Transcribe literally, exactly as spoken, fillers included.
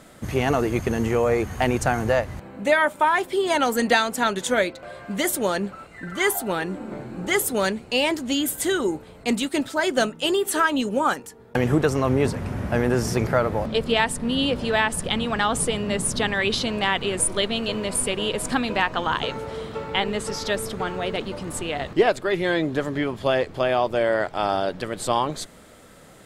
Piano that you can enjoy any time of day. There are five pianos in downtown Detroit. This one, this one, this one, and these two. And you can play them anytime you want. I mean, who doesn't love music? I mean, this is incredible. If you ask me, if you ask anyone else in this generation that is living in this city, it's coming back alive. And this is just one way that you can see it. Yeah, it's great hearing different people play, play all their uh, different songs.